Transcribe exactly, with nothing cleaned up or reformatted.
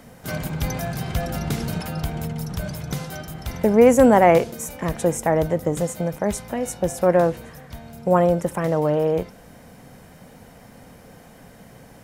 The reason that I actually started the business in the first place was sort of wanting to find a way